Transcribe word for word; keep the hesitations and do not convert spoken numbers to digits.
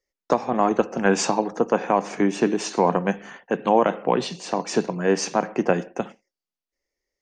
tahan aidata neil saavutada head füüsilist vormi, et noored poisid saaksid oma eesmärki täita.